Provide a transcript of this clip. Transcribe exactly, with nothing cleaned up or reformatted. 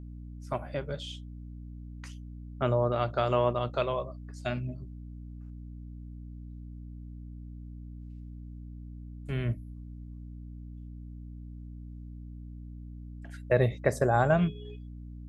صح يا باشا. على وضعك على وضعك على وضعك، ثانية. امم في تاريخ كأس العالم.